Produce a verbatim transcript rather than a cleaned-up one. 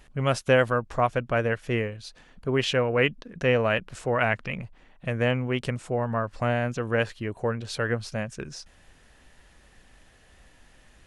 We must therefore profit by their fears, but we shall await daylight before acting, and then we can form our plans of rescue according to circumstances.